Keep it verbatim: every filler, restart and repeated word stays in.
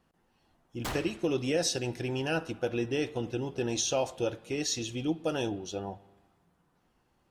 Il pericolo di essere incriminati per le idee contenute nei software che si sviluppano e usano.